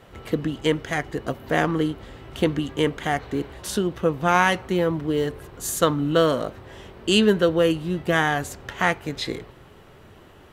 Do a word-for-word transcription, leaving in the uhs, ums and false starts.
could be impacted, a family can be impacted, to provide them with some love, even the way you guys package it.